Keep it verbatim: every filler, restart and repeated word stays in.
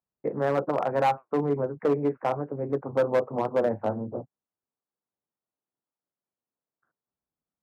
मैं मतलब अगर आप तो मेरी मदद करेंगे इस काम में तो मेरे लिए तो ब बहुत बहुत बड़ा एहसान होगा।